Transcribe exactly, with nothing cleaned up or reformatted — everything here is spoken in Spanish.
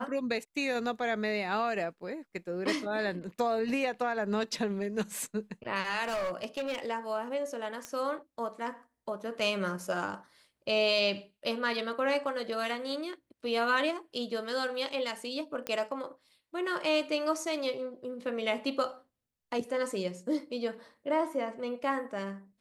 un vestido, no para media hora, pues, que te dure toda la, todo el día, toda la noche al menos. Claro, es que mira, las bodas venezolanas son otra, otro tema, o sea, eh, es más, yo me acuerdo que cuando yo era niña fui a varias y yo me dormía en las sillas porque era como, bueno, eh, tengo sueño, y, y mi familiar es tipo, ahí están las sillas, y yo, gracias, me encanta.